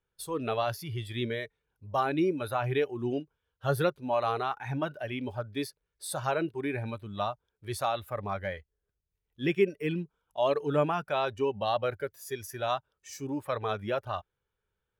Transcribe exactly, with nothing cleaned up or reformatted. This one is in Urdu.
سو نواسی ہجری میں بانی مظاہرعلوم حضرت مولانا احمد علی محدث سہارنپوریؒ وصال فرما گئے لیکن علم اور علما کا جو بابرکت سلسلہ شروع فرما دیا تھا